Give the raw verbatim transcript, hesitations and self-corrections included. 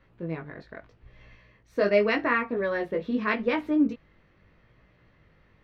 the vampire script. So they went back and realized that he had, yes, indeed.